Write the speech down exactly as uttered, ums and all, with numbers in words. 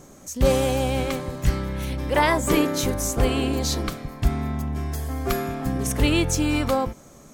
След грозы чуть слышен, не скрыть его.